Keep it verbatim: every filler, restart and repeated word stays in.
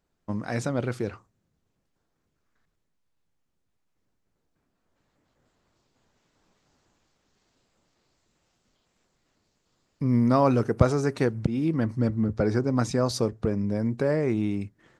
A esa me refiero. No, lo que pasa es de que vi, me, me, me pareció demasiado sorprendente y